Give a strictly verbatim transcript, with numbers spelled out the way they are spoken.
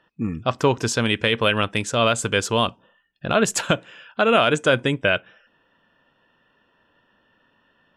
Mm. I've talked to so many people, everyone thinks, oh, that's the best one. And I just, I don't know, I just don't think that.